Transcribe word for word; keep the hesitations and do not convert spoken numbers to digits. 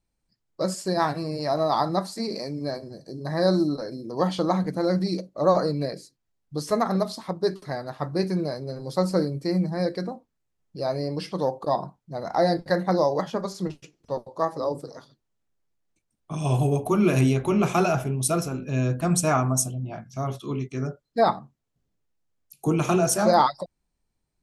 بس يعني انا عن نفسي ان ان إن هي ال- الوحشه اللي حكيتها لك دي راي الناس. بس انا عن نفسي حبيتها، يعني حبيت ان ان المسلسل ينتهي نهايه كده، يعني مش متوقعه، يعني ايا كان حلوه او وحشه بس مش متوقعه في الاول وفي الاخر. اه، هو كل هي كل حلقة في المسلسل آه كام ساعة مثلا؟ يعني تعرف تقولي كده؟ ساعه. كل حلقة ساعة؟ ساعه.